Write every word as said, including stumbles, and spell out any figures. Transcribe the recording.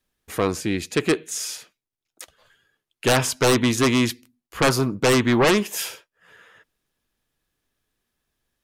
Francie's tickets. Gas Baby Ziggy's present baby weight.